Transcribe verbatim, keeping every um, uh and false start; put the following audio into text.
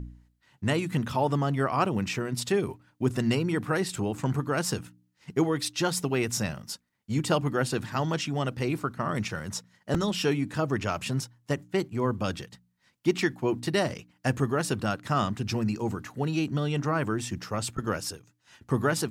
Now you can call them on your auto insurance too with the Name Your Price tool from Progressive. It works just the way it sounds. You tell Progressive how much you want to pay for car insurance, and they'll show you coverage options that fit your budget. Get your quote today at Progressive dot com to join the over twenty-eight million drivers who trust Progressive. Progressive